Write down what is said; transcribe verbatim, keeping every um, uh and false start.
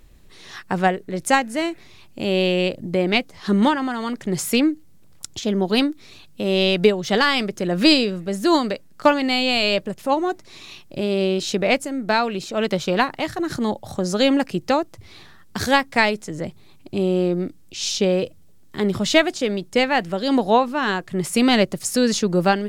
אבל לצד זה, באמת המון המון המון כנסים של מורים בירושלים, בתל אביב, בזום, בכל מיני פלטפורמות, שבעצם באו לשאול את השאלה, איך אנחנו חוזרים לכיתות אחרי הקיץ הזה, שאני חושבת שמטבע הדברים, רוב הכנסים האלה תפסו איזשהו גוון